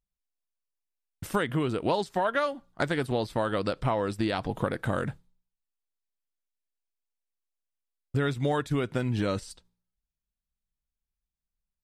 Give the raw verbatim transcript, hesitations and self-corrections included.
Frig, who is it? Wells Fargo? I think it's Wells Fargo that powers the Apple credit card. There's more to it than just